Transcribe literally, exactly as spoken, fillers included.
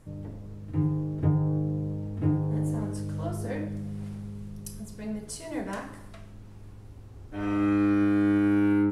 That sounds closer. Let's bring the tuner back.